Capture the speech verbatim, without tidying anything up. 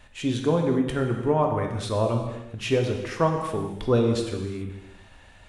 She's going to return to Broadway this autumn, and she has a trunk full of plays to read.